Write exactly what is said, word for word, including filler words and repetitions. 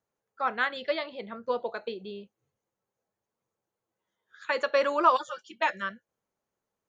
ก่อนหน้านี้ก็ยังเห็นทำตัวปกติดี ใครจะไปรู้หรอกว่าเขาคิดแบบนั้น